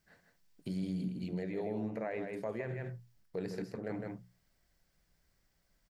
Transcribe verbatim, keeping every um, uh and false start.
y, y me dio un ride Fabián. ¿Cuál es el problema?